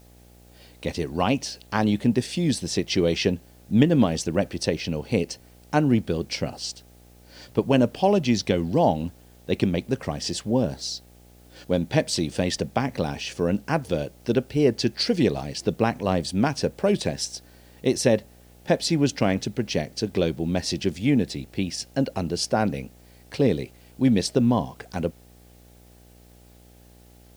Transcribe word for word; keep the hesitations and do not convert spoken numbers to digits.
Get it right and you can diffuse the situation, minimize the reputational hit, and rebuild trust. But when apologies go wrong, they can make the crisis worse. When Pepsi faced a backlash for an advert that appeared to trivialize the Black Lives Matter protests, it said Pepsi was trying to project a global message of unity, peace and understanding. Clearly, we missed the mark and